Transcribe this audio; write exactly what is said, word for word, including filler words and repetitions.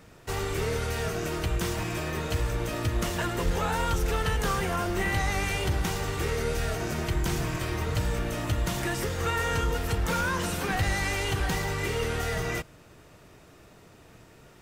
And the world's gonna know your name, 'cause you burn with the brass flame.